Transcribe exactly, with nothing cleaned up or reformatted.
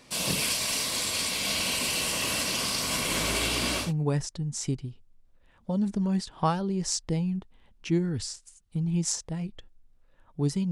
In Western City, one of the most highly esteemed jurists in his state was in